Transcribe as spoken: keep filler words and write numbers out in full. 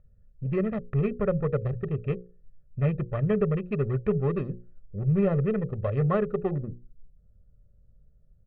இது என்னடா பேய் படம் போட்ட பர்த்டே கேக்? நைட்டு பன்னெண்டு மணிக்கு இதை வெட்டும் போது உண்மையாலுமே நமக்கு பயமா இருக்க போகுது.